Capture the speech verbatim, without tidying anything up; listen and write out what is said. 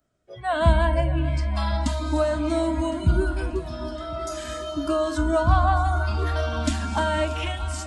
Night, when the world goes wrong, I can